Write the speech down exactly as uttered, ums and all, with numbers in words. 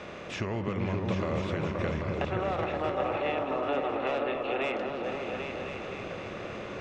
شعوب المنطقة أخي الكريم. بسم الله الرحمن الرحيم. مولانا الغالي الكريم،